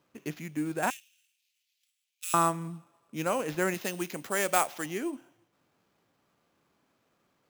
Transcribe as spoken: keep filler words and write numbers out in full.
if you do that, um, you know, is there anything we can pray about for you?